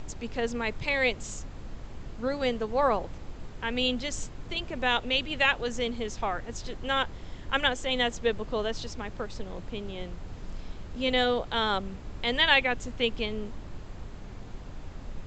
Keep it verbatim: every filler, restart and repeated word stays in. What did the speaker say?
It's because my parents ruined the world. I mean, just think about, maybe that was in his heart. It's just not, I'm not saying that's biblical, that's just my personal opinion. You know, um, and then I got to thinking,